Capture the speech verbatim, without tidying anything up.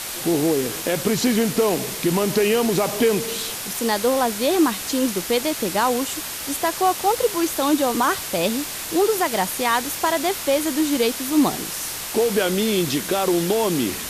É preciso, então, que mantenhamos atentos. O senador Lazier Martins, do P D T gaúcho, destacou a contribuição de Omar Ferri, um dos agraciados, para a defesa dos direitos humanos. Coube a mim indicar um nome